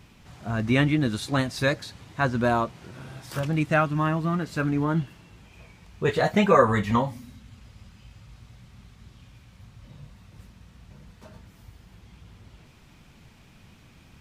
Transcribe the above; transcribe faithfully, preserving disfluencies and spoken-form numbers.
Uh, the engine is a Slant six, has about seventy thousand miles on it, seventy-one, which I think are original.